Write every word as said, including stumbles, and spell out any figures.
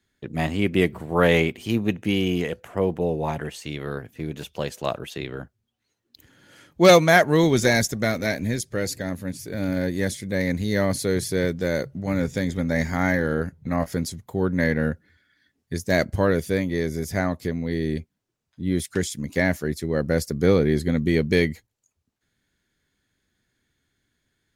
Man, he'd be a great he would be a Pro Bowl wide receiver if he would just play slot receiver. Well, Matt Rule was asked about that in his press conference uh, yesterday, and he also said that one of the things when they hire an offensive coordinator is that part of the thing is, is how can we use Christian McCaffrey to our best ability is going to be a big